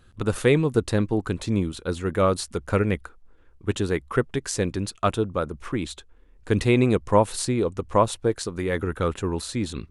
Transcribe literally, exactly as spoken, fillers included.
But the fame of the temple continues as regards the Karanik, which is a cryptic sentence uttered by the priest, containing a prophecy of the prospects of the agricultural season.